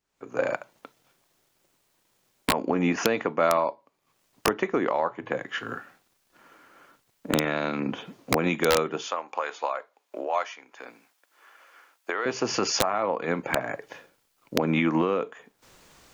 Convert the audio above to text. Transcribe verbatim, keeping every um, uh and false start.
of that. When you think about particularly architecture, and when you go to some place like Washington, there is a societal impact when you look